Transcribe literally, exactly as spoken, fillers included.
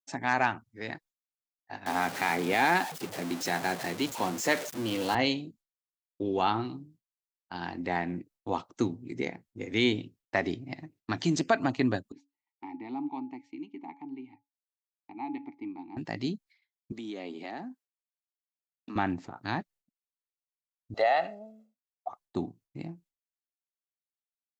sekarang, gitu ya. Uh, kayak kita bicara tadi konsep nilai uang uh, dan waktu, gitu ya. Jadi tadi ya, makin cepat makin bagus. Nah, dalam konteks ini kita akan lihat karena ada pertimbangan tadi biaya, manfaat, dan waktu, ya.